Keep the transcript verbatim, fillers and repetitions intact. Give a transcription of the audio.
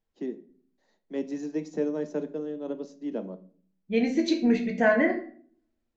Ki Medcezir'deki Serenay Sarıkanay'ın arabası değil ama. Yenisi çıkmış bir tane.